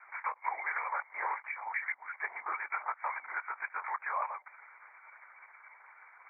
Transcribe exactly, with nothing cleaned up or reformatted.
Podstatnou irelevantní loď, jehož vyústění byl jeden examen dvě set třicet oddělen.